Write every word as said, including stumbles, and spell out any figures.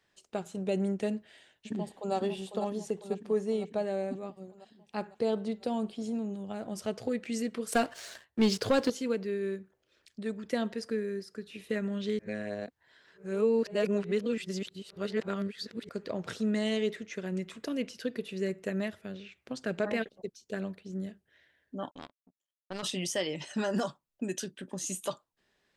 Petite partie de badminton. Je pense qu'on aurait juste envie, c'est de se poser et pas d'avoir euh, à perdre du temps en cuisine. On aura, on sera trop épuisé pour ça. Mais j'ai trop hâte aussi, ouais, de, de goûter un peu ce que, ce que tu fais à manger. Euh, euh, oh, quand en primaire et tout, tu ramenais tout le temps des petits trucs que tu faisais avec ta mère. Enfin, je pense que t'as pas Ouais. perdu tes petits talents cuisinières. Non, maintenant je fais du salé. Maintenant, des trucs plus consistants.